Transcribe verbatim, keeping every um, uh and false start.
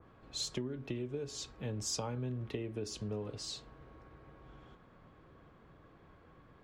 Stuart Davis and Simon Davis Millis.